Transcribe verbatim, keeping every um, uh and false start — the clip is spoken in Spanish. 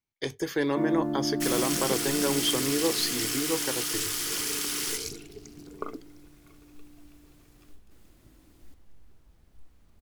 Este fenómeno hace que la lámpara tenga un sonido silbido característico.